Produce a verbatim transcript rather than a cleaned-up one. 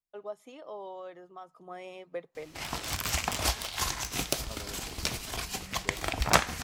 algo así, o eres más como de ver pelis?